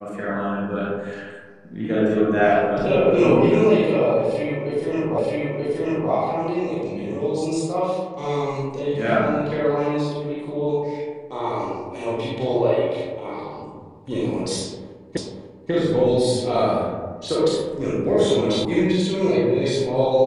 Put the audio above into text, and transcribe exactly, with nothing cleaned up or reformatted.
North Carolina, but you got to deal with that. But So, you know, even like uh, if you're if you're if you if you're into rock hounding, like the minerals and stuff, um, that you can find in yeah, the Carolinas is really cool. Um, I know people like, um, you know, it's here's goals. Uh, so it's you know more so much even just doing like really small